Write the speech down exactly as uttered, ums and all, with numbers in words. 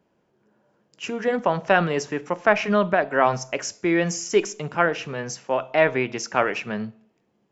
Children from families with professional backgrounds experience six encouragements for every discouragement.